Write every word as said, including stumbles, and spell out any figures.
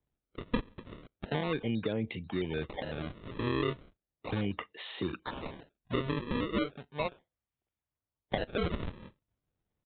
I am going to give it a point six.